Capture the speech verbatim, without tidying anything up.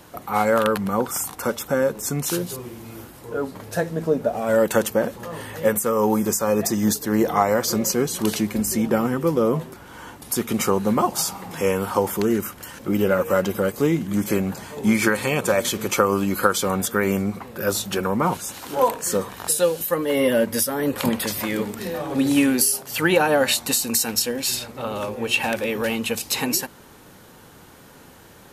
I R mouse touchpad sensor. Uh, technically the I R touchpad. And so we decided to use three I R sensors, which you can see down here below, to control the mouse. And hopefully, if we did our project correctly, you can use your hand to actually control your cursor on screen as general mouse. So, so from a uh, design point of view, we use three I R distance sensors, uh, which have a range of ten centimeters.